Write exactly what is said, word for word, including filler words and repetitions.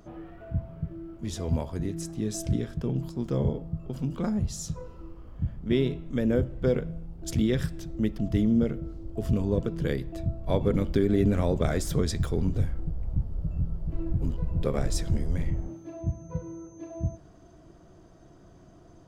Wieso machen jetzt die das Licht dunkel da auf dem Gleis? Wie wenn jemand das Licht mit dem Dimmer auf Null abdreht. Aber natürlich innerhalb ein bis zwei Sekunden. Und da weiss ich nicht mehr.